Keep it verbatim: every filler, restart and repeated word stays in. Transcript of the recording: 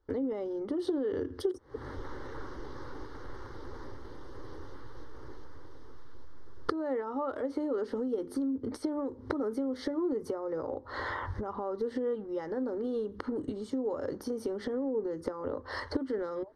的原因，就是就对，然后而且有的时候也进进入不能进入深入的交流，然后就是语言的能力不允许我进行深入的交流，就只能